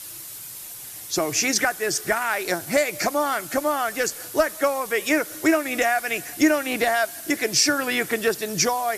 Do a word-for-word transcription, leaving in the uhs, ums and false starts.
So she's got this guy, uh, hey, come on, come on, just let go of it. You, we don't need to have any, you don't need to have, you can, surely you can just enjoy